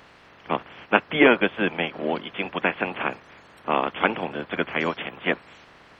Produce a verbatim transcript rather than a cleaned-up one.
啊。那第二个是美国已经不再生产啊传统的这个柴油潜舰，